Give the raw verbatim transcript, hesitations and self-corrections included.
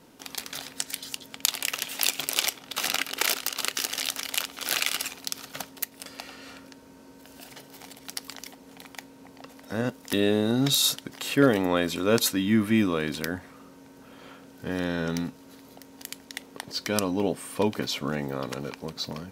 That is the curing laser. That's the U V laser. And it's got a little focus ring on it, it looks like.